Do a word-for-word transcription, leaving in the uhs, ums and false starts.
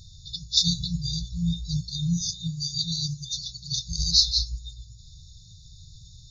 Su trabajo continúa con ahora en muchos otros países.